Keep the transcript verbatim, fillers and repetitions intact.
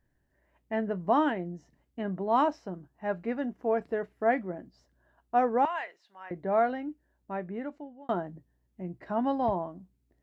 and the vines in blossom have given forth their fragrance. Arise, my darling, my beautiful one, and come along.